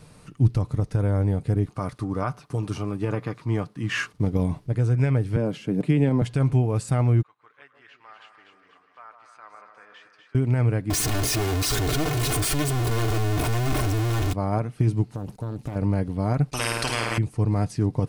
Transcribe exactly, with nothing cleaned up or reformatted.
utakra terelni a kerékpártúrát. Pontosan a gyerekek miatt is, meg, a, meg ez egy nem egy verseny. A kényelmes tempóval számoljuk, akkor egy és másfél óra bárki számára teljesíthető. Nem regisztrációhoz kötött. A Facebook vár, Facebookon per megvár információkat